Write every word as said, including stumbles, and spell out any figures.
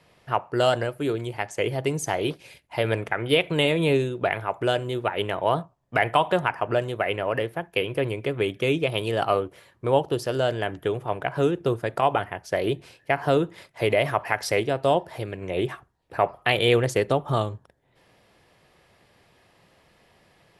học lên nữa, ví dụ như thạc sĩ hay tiến sĩ, thì mình cảm giác nếu như bạn học lên như vậy nữa, bạn có kế hoạch học lên như vậy nữa để phát triển cho những cái vị trí chẳng hạn như là ừ mai mốt tôi sẽ lên làm trưởng phòng các thứ, tôi phải có bằng thạc sĩ các thứ, thì để học thạc sĩ cho tốt thì mình nghĩ học học ai eo nó sẽ tốt hơn.